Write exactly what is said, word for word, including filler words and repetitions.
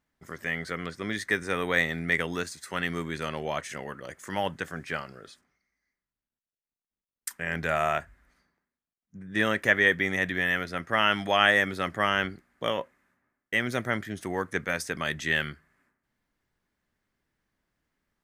for things. I'm just, let me just get this out of the way and make a list of twenty movies I want to watch in order, like from all different genres. And uh, the only caveat being they had to be on Amazon Prime. Why Amazon Prime? Well, Amazon Prime seems to work the best at my gym.